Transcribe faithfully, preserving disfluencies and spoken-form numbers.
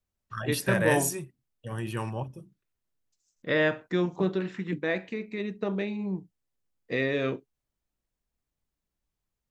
A Esse é bom. esterese, que é uma região morta. É, porque o controle de feedback é que ele também